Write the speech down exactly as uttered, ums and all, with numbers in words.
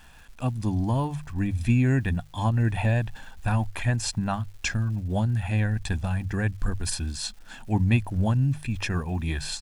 Of the loved, revered, and honored head, thou canst not turn one hair to thy dread purposes, or make one feature odious.